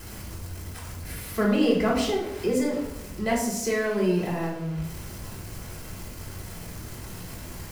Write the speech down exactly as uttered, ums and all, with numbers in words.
for me, gumption isn't necessarily um,